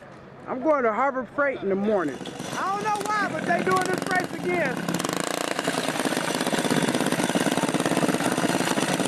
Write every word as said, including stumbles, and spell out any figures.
I'm going to Harbor Freight in the morning. I don't know why, but they doing this race again.